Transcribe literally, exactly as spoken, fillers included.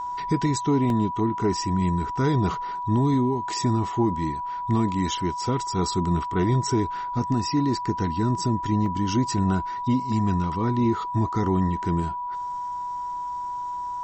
Эта история не только о семейных тайнах, но и о ксенофобии. Многие швейцарцы, особенно в провинции, относились к итальянцам пренебрежительно и именовали их макаронниками.